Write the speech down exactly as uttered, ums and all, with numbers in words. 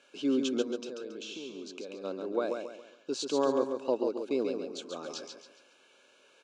The huge military machine was getting underway. The storm of public feeling was rising.